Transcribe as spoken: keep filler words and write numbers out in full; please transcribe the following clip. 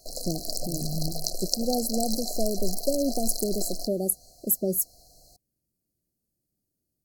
If you guys love the show, the very best way to support us is by